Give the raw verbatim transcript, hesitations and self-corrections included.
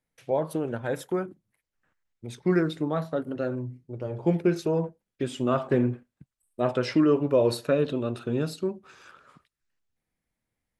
Sport so in der Highschool. Das Coole ist, du machst halt mit deinem, mit deinen Kumpels so, gehst du nach dem, nach der Schule rüber aufs Feld und dann trainierst du.